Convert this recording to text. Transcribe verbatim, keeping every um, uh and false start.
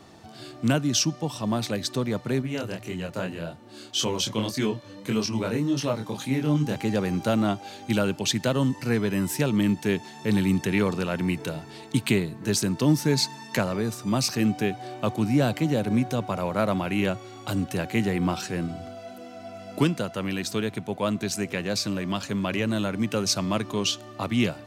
Nadie supo jamás la historia previa de aquella talla. Solo se conoció que los lugareños la recogieron de aquella ventana y la depositaron reverencialmente en el interior de la ermita, y que, desde entonces, cada vez más gente acudía a aquella ermita para orar a María ante aquella imagen. Cuenta también la historia que poco antes de que hallasen la imagen mariana en la ermita de San Marcos, había,